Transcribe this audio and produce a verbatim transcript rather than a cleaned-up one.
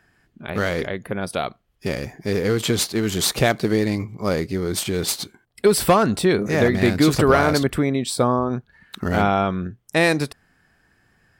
I, right. I could not stop. Yeah, it, it was just it was just captivating. Like it was just it was fun too. Yeah, they, man, they goofed around in between each song, right. um, and